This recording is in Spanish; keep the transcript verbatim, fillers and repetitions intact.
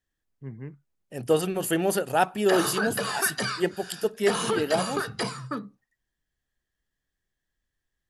Uh-huh. Entonces nos fuimos rápido, hicimos así bien poquito tiempo y llegamos.